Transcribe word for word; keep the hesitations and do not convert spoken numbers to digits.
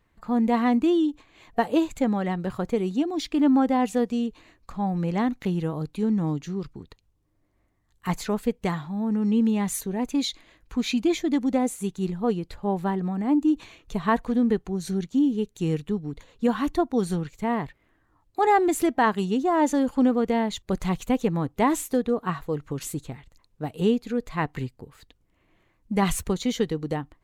تکان دهنده‌ای و احتمالاً به خاطر یه مشکل مادرزادی کاملاً غیرعادی و ناجور بود. اطراف دهان و نیمی از صورتش پوشیده شده بود از زگیل‌های تاول مانندی که هر کدوم به بزرگی یک گردو بود یا حتی بزرگتر. اونم مثل بقیه اعضای خانواده‌اش با تک تک ما دست داد و احوال پرسی کرد و عید رو تبریک گفت. دست پاچه شده بودم